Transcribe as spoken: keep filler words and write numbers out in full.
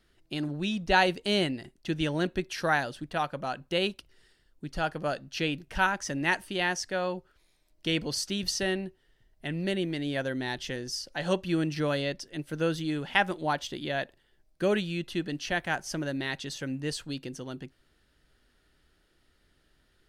and we dive in to the Olympic trials. We talk about Dake, we talk about Jade Cox and that fiasco, Gable Steveson, and many, many other matches. I hope you enjoy it, and for those of you who haven't watched it yet, go to YouTube and check out some of the matches from this weekend's Olympic.